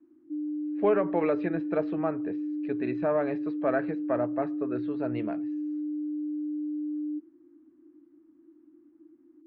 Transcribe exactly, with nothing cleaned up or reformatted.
Fueron poblaciones trashumantes, que utilizaban estos parajes para pasto de sus animales.